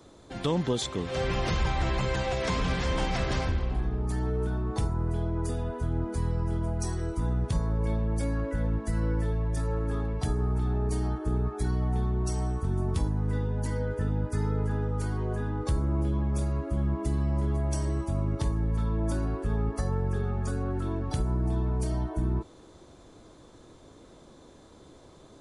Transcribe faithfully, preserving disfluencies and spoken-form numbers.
Don Bosco.